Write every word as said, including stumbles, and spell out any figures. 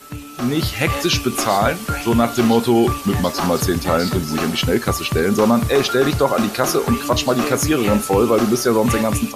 nicht hektisch bezahlen, so nach dem Motto, mit maximal zehn Teilen können Sie sich an die Schnellkasse stellen, sondern ey, stell dich doch an die Kasse und quatsch mal die Kassiererin voll, weil du bist ja sonst den ganzen